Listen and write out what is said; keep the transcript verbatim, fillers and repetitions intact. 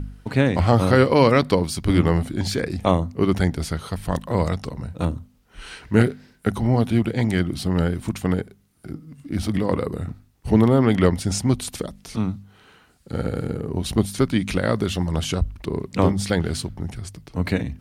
Okay. Och han skär ju örat av sig på grund av en tjej. Uh. Och då tänkte jag så här, skär fan örat av mig. Uh. Men jag, jag kommer ihåg att jag gjorde en grej som jag fortfarande är så glad över. Hon har nämligen glömt sin smutstvätt. Mm. Uh, och smutstvätt är ju kläder som man har köpt och uh. den slängde i sopnedkastet. Okej. Okay.